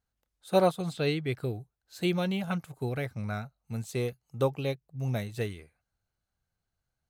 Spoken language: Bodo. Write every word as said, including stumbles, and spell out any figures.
सरासनस्रायै बेखौ सैमानि हान्थुखौ रायखांना मोनसे 'डगलेग' बुंनाय जायो।